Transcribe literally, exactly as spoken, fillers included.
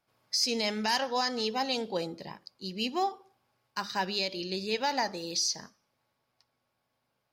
Sin embargo, Aníbal encuentra, y vivo, a Javier y le lleva a la dehesa.